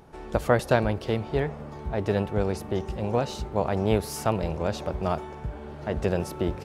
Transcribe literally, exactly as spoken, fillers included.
The first time I came here, I didn't really speak English. Well, I knew some English, but not, I didn't speak